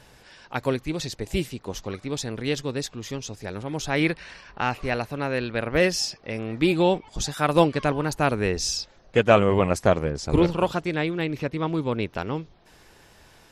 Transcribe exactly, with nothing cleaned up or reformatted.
a colectivos específicos, colectivos en riesgo de exclusión social. Nos vamos a ir hacia la zona del Berbés, en Vigo. José Jardón, ¿qué tal? Buenas tardes. ¿Qué tal? Muy buenas tardes, Alberto. Cruz Roja tiene ahí una iniciativa muy bonita, ¿no?